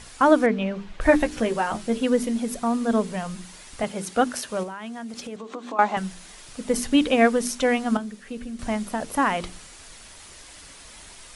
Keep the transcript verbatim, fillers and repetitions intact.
Oliver knew perfectly well that he was in his own little room, that his books were lying on the table before him, that the sweet air was stirring among the creeping plants outside.